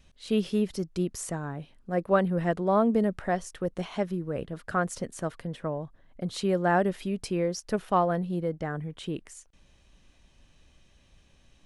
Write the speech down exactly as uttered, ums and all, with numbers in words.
She heaved a deep sigh, like one who had long been oppressed with the heavy weight of constant self-control, and she allowed a few tears to fall unheeded down her cheeks.